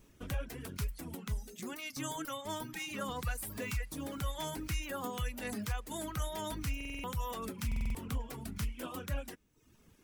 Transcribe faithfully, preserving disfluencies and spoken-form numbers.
جونی جونم بیا بسته جونم بیای مهربونم بیا